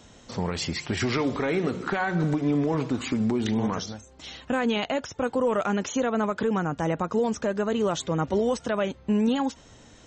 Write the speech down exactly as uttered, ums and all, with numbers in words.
российским. То есть уже Украина как бы не может их судьбой заниматься. Ранее экс-прокурор аннексированного Крыма Наталья Поклонская говорила, что на полуострове не